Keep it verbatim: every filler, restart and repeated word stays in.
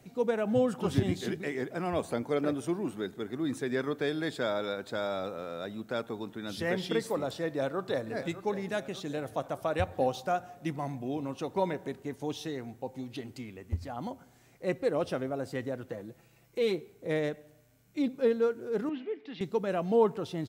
Come era molto sensibile. Eh, no, no, sta ancora andando su Roosevelt, perché lui in sedia a rotelle ci ha, ci ha aiutato contro i nazifascisti. Sempre con la sedia a rotelle, eh, piccolina rotelle. Che se l'era fatta fare apposta di bambù, non so come, perché fosse un po' più gentile, diciamo, e però aveva la sedia a rotelle. E eh, il, il, Roosevelt, siccome era molto sensibile,